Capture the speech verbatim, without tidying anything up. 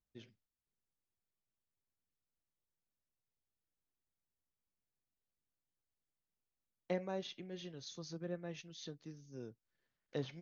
Diz-me. É mais, imagina, se fosse a ver, é mais no sentido de as